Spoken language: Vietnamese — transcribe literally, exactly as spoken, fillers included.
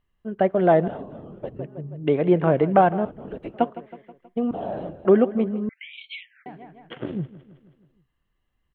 Tay còn lại nó để cái điện thoại ở trên bàn nó TikTok, nhưng mà đôi lúc mình